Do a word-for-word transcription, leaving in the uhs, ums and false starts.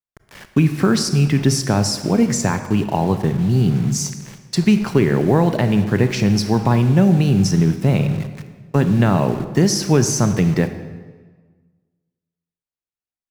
We first need to discuss what exactly all of it means. To be clear, world-ending predictions were by no means a new thing. But no, this was something different.